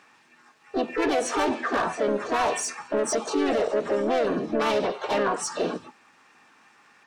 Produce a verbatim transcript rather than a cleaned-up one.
He put his headcloth in place and secured it with a ring made of camel skin.